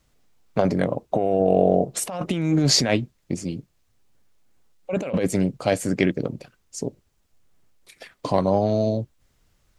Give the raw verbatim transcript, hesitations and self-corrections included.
なんていうの、こう、スターティングしない。別に。あれたら別に返し続けるけど、みたいな。そう。かなぁ。